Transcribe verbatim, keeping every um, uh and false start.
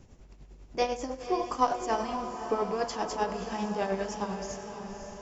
There is a food court selling Bubur Cha Cha behind Dario's house.